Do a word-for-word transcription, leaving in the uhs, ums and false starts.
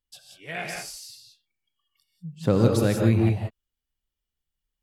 Yes. So it looks like we